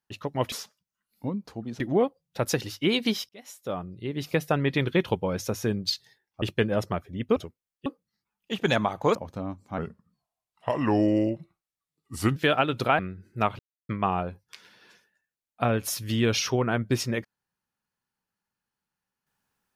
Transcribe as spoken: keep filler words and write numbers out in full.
Ich gucke mal auf die und Tobi die Uhr. Tatsächlich ewig gestern. Ewig gestern mit den Retro Boys. Das sind, ich bin erstmal Philippe. Ich bin der Markus. Auch da. Hi. Hallo. Sind wir alle drei nach letztem Mal, als wir schon ein bisschen